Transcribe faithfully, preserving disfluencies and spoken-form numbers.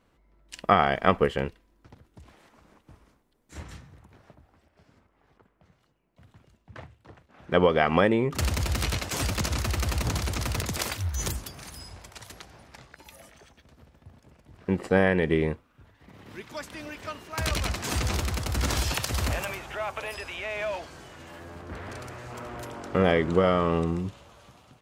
Alright, I'm pushing. That boy got money. Insanity. Requesting recon flyover. Enemies dropping into the A O. Like, bro.